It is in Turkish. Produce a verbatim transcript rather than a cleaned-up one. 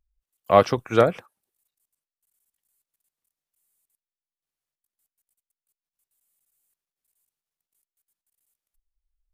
A, çok güzel.